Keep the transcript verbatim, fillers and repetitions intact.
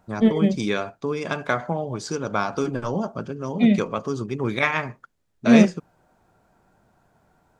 Nhà Ừ. tôi thì ờ, tôi ăn cá kho hồi xưa là bà tôi nấu ạ, và tôi nấu Ừ. là kiểu bà tôi dùng cái nồi gang Ừ. đấy.